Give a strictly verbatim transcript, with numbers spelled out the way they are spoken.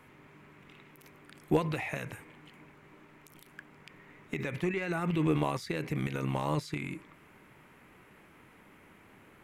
وضح هذا. إذا ابتلي العبد بمعصية من المعاصي